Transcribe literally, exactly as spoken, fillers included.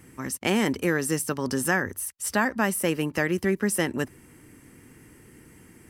and irresistible desserts. Start by saving thirty-three percent with